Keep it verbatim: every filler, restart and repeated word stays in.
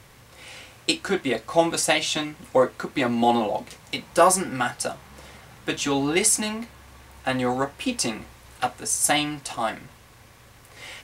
It could be a conversation or it could be a monologue. It doesn't matter. But you're listening and you're repeating at the same time.